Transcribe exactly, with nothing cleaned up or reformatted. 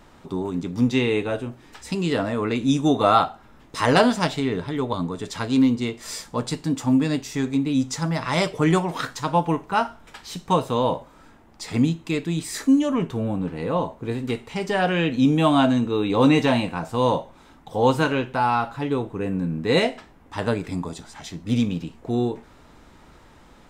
또 이제 문제가 좀 생기잖아요. 원래 이고가 반란을 사실 하려고 한 거죠. 자기는 이제 어쨌든 정변의 주역인데 이참에 아예 권력을 확 잡아볼까 싶어서 재밌게도 이 승려를 동원을 해요. 그래서 이제 태자를 임명하는 그 연회장에 가서 거사를 딱 하려고 그랬는데 발각이 된 거죠. 사실 미리미리. 그